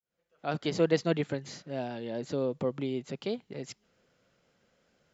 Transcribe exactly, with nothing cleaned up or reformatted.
Okay, so there's no difference. Yeah, yeah. So probably it's okay. It's